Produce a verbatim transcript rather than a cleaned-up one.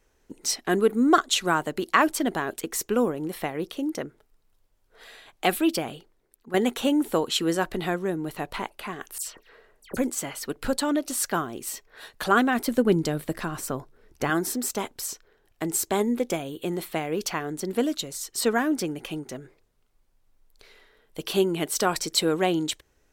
and would much rather be out and about exploring the fairy kingdom. Every day, when the king thought she was up in her room with her pet cats, the princess would put on a disguise, climb out of the window of the castle, down some steps, and spend the day in the fairy towns and villages surrounding the kingdom. The king had started to arrange